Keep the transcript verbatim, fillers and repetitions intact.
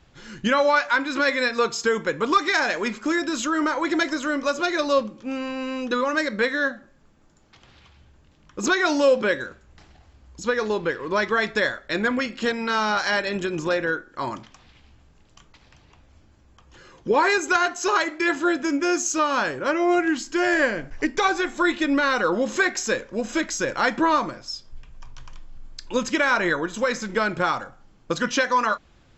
You know what? I'm just making it look stupid. But look at it. We've cleared this room out. We can make this room. Let's make it a little... Mm, do we want to make it bigger? Let's make it a little bigger. Let's make it a little bigger. Like right there. And then we can uh, add engines later on. Why is that side different than this side? I don't understand. It doesn't freaking matter. We'll fix it. We'll fix it. I promise. Let's get out of here. We're just wasting gunpowder. Let's go check on our...